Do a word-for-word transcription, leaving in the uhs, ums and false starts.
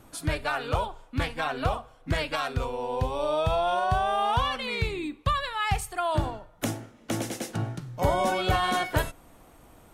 Μεγαλό, μεγαλό, μεγαλώνει. Πάμε, μαέστρο! Όλα θα